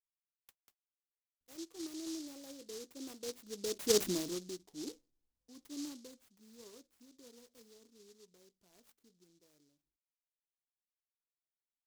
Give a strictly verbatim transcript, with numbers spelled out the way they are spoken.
En kumane minyalo yudo ute ma bechgi bet yot Nairobi ku? Ute ma bechgi yot yudore e yor Ruiru bypass kidhi mbele.